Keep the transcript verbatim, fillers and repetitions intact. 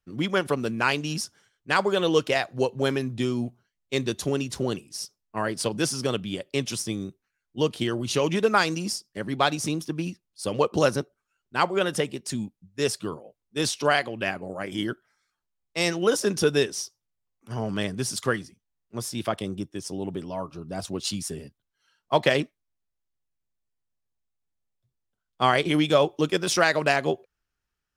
We went from the nineties. Now we're going to look at what women do in the twenty twenties. All right. So this is going to be an interesting look here. We showed you the nineties. Everybody seems to be somewhat pleasant. Now we're going to take it to this girl, this straggle daggle right here. And listen to this. Oh, man, this is crazy. Let's see if I can get this a little bit larger. That's what she said. Okay. All right, here we go. Look at the straggle daggle.